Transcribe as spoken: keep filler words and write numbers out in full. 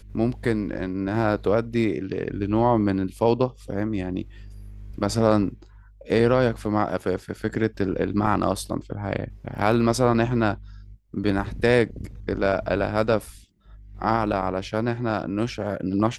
ممكن انها تؤدي ل- لنوع من الفوضى، فاهم يعني؟ مثلا ايه رأيك في, مع... في في فكرة ال- المعنى اصلا في الحياة؟ هل مثلا احنا بنحتاج الى الى هدف اعلى علشان احنا نشعر